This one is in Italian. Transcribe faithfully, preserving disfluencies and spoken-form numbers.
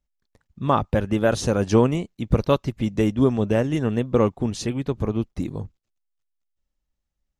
Ma per diverse ragioni i prototipi dei due modelli non ebbero alcun seguito produttivo.